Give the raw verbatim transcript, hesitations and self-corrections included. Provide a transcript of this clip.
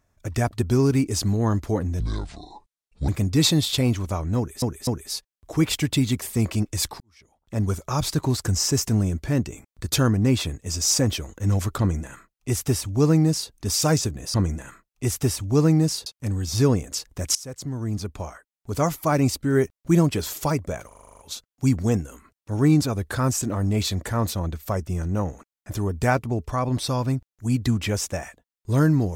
adaptability is more important than ever. When conditions change without notice, notice, notice, quick strategic thinking is crucial. And with obstacles consistently impending, determination is essential in overcoming them. It's this willingness, decisiveness, coming them. It's this willingness and resilience that sets Marines apart. With our fighting spirit, we don't just fight battles, we win them. Marines are the constant our nation counts on to fight the unknown. And through adaptable problem solving, we do just that. Learn more